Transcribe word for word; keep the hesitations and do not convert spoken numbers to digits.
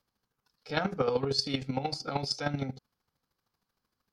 Campbell received Most Outstanding Player.